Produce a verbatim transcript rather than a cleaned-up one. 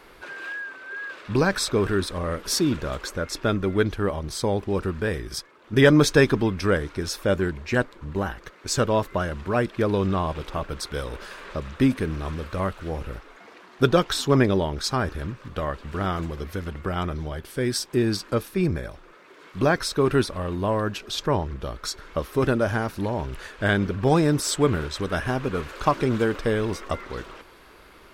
Black scoters are sea ducks that spend the winter on saltwater bays. The unmistakable drake is feathered jet black, set off by a bright yellow knob atop its bill, a beacon on the dark water. The duck swimming alongside him, dark brown with a vivid brown and white face, is a female. Black scoters are large, strong ducks, a foot and a half long, and buoyant swimmers with a habit of cocking their tails upward.